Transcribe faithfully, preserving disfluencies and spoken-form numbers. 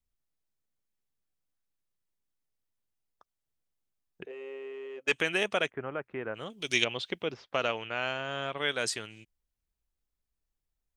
Eh, depende de para qué uno la quiera, ¿no? Pues digamos que pues para una relación